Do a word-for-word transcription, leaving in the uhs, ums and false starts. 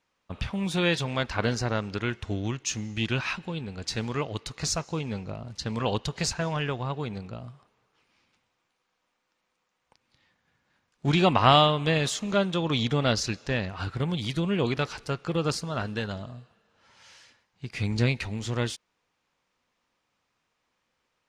평소에 정말 다른 사람들을 도울 준비를 하고 있는가? 재물을 어떻게 쌓고 있는가? 재물을 어떻게 사용하려고 하고 있는가? 우리가 마음에 순간적으로 일어났을 때, 아, 그러면 이 돈을 여기다 갖다 끌어다 쓰면 안 되나? 이 굉장히 경솔할 수